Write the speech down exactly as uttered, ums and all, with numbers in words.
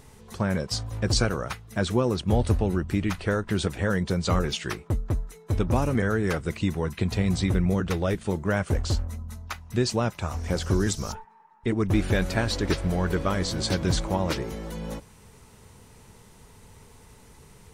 planets, et cetera, as well as multiple repeated characters of Harrington's artistry. The bottom area of the keyboard contains even more delightful graphics. This laptop has charisma. It would be fantastic if more devices had this quality.